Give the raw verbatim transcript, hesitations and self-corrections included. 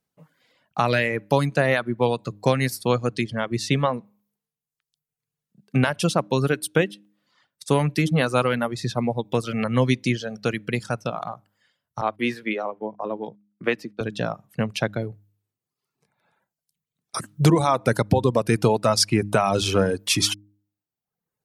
Ale pointa je, aby bolo to koniec tvojho týždňa, aby si mal na čo sa pozrieť späť v tvojom týždni a zároveň aby si sa mohol pozrieť na nový týždeň, ktorý prichádza a, a výzvy alebo, alebo veci, ktoré ťa v ňom čakajú. A druhá taká podoba tejto otázky je tá, že či